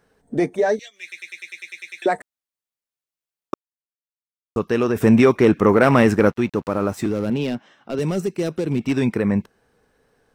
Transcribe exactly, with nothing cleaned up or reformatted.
de que haya la... Sotelo defendió que el programa es gratuito para la ciudadanía, además de que ha permitido incrementar